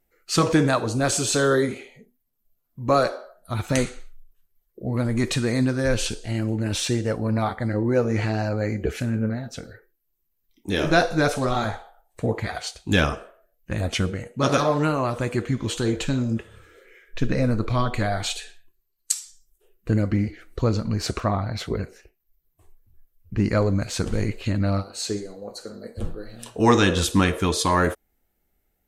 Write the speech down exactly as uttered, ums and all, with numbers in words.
something that was necessary. But I think we're going to get to the end of this and we're going to see that we're not going to really have a definitive answer. Yeah. That, that's what I forecast. Yeah. The answer being. But I don't know. I think if people stay tuned to the end of the podcast, they're going to be pleasantly surprised with the elements that they can uh, see on what's going to make them grand. Or they just may feel sorry